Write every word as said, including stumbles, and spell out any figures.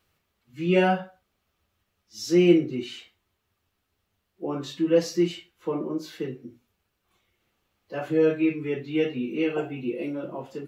wir sehen dich und du lässt dich von uns finden. Dafür geben wir dir die Ehre wie die Engel auf dem